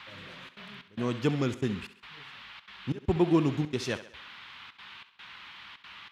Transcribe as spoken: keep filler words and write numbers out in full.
dañoo jëmmal sëñ bi ñëpp bëggoon a gunge Cheikh